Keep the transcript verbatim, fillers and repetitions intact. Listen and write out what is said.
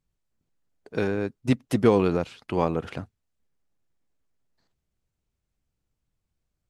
Ee, dip dibe oluyorlar duvarları falan.